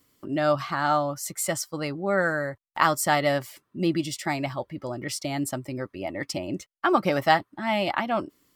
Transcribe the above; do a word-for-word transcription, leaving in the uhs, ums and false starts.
know how successful they were outside of maybe just trying to help people understand something or be entertained. I'm okay with that. I, I don't